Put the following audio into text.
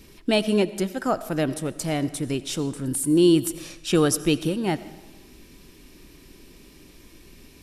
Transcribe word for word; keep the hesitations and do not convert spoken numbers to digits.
making it difficult for them to attend to their children's needs. She was speaking at